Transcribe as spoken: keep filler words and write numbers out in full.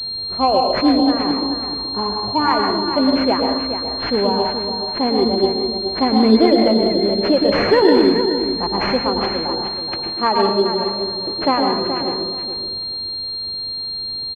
好听啊！啊，话语分享，主啊，在你的在每个人的里面，借着圣灵把它释放出来。哈利路亚，赞美主。